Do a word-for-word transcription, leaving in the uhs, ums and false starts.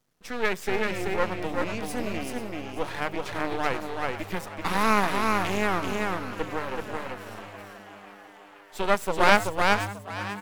Truly I say to you, whoever believes in me will have eternal life, because I am the bread of life. So that's the last, last,